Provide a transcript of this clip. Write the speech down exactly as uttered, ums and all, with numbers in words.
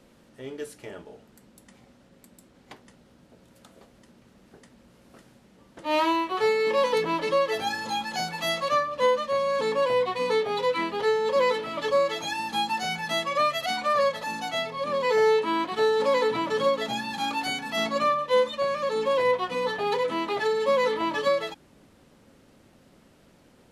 Angus Campbell.